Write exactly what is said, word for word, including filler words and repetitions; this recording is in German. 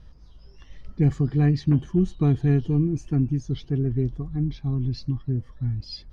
Der Vergleich mit Fußballfeldern ist an dieser Stelle weder anschaulich noch hilfreich.